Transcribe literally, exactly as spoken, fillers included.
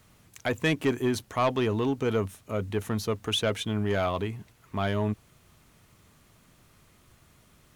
I think it is probably a little bit of a difference of perception and reality. My own